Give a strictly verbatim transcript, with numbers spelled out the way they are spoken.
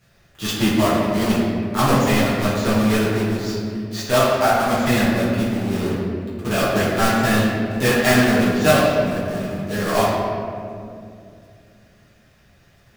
just be part of the community. I'm a fan of like so many other people's stuff. I, I'm a fan of like people who put out great content, they're and themselves, and they're all